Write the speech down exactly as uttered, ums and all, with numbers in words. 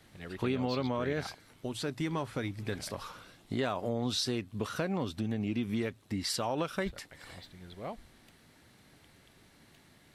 Goeiemôre Marius. Ons het tema vir hierdie Dinsdag. Ja, ons het begin, ons doen in hierdie week die saligheid.